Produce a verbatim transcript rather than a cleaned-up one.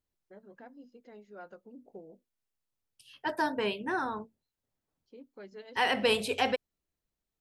Eu nunca vi ficar enjoada com cor. Eu também, não. Que coisa É, é bem, estranha. di- é bem